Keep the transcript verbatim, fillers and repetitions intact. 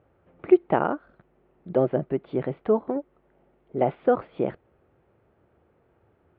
Plus tard, dans un petit restaurant, la sorcière